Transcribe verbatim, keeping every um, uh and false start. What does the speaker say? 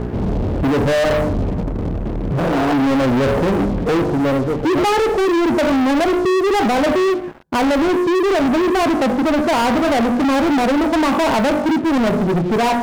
இவ்வாறு கூறியிருப்பதன் மூலம் தீவிர வலது அல்லது தீவிர இடதுசாரி கட்சிகளுக்கு ஆதரவு அளிக்குமாறு மறைமுகமாக அவர் குறிப்பு உணர்த்தியிருக்கிறார்.